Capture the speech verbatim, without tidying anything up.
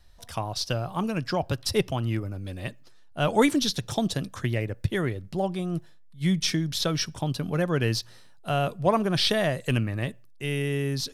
podcaster, I'm going to drop a tip on you in a minute, uh, or even just a content creator, period. Blogging, YouTube, social content, whatever it is. Uh, what I'm going to share in a minute is